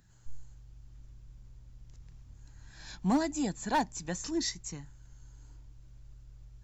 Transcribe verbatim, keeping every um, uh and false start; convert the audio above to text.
молодец рад тебя слышите